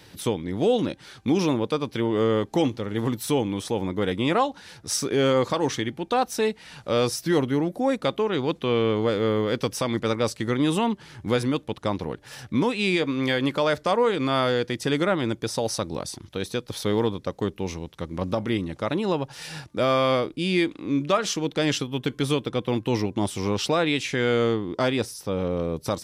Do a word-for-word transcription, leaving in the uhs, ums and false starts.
революционные волны, нужен вот этот э, контрреволюционный, условно говоря, генерал с э, хорошей репутацией, э, с твердой рукой, который вот э, э, этот самый Петроградский гарнизон возьмет под контроль. Ну и Николай второй на этой телеграмме написал согласен. То есть это своего рода такое тоже вот как бы одобрение Корнилова. Э, и дальше вот, конечно, тот эпизод, о котором тоже у нас уже шла речь, э, арест э, царского